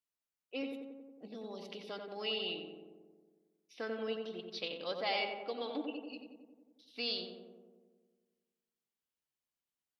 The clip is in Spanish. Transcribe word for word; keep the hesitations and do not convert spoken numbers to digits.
Es, no, es que son muy, son muy cliché, o sea, es como muy, sí,